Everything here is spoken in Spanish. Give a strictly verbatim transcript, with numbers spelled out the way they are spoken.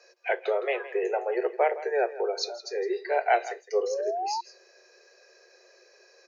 Actualmente, la mayor parte de la población se dedica al sector servicios.